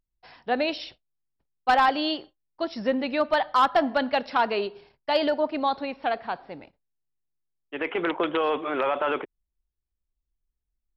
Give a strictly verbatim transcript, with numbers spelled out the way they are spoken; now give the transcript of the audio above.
रमेश, पराली कुछ जिंदगियों पर आतंक बनकर छा गई, कई लोगों की मौत हुई इस सड़क हादसे में। ये देखिए, बिल्कुल जो लगातार जो